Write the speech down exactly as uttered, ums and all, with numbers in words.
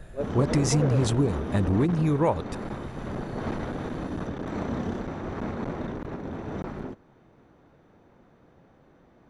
what is in his will, and when he wrote,